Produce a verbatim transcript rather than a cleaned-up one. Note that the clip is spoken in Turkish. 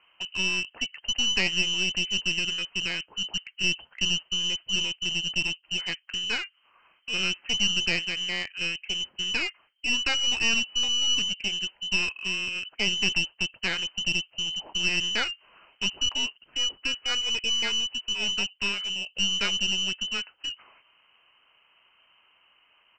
Kuşkusuz davranmaya teşekkürleri mesela kuşkusuz konusunu nasıl yönetmeleri gerektiği hakkında sabırlı davranma konusunda. O yüzden hani öğretmeninin de bu konuda size fazla destek vermesi gerektiğini düşünüyorum ben. Çünkü siz istersen hani önlenmesi için elbette hani ondan bölüm yapacak